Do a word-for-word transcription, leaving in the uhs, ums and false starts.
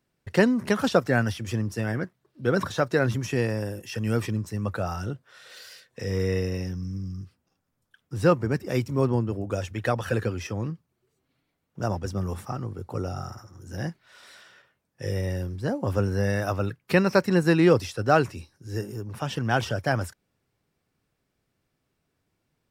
כן, כן חשבתי על אנשים שנמצאים, האמת, באמת חשבתי על אנשים ש... שאני אוהב שנמצאים בקהל. זהו, באמת הייתי מאוד מאוד מרוגש, בעיקר בחלק הראשון. גם הרבה זמן לא הופענו וכל ה... זה. זהו, אבל, זה... אבל כן נתתי לזה להיות, השתדלתי. זה מופע של מעל שעתיים, אז